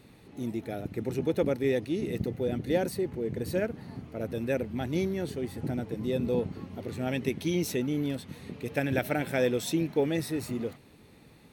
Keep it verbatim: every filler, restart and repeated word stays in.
indicada. Que por supuesto a partir de aquí esto puede ampliarse, puede crecer para atender más niños. Hoy se están atendiendo aproximadamente quince niños que están en la franja de los cinco meses y los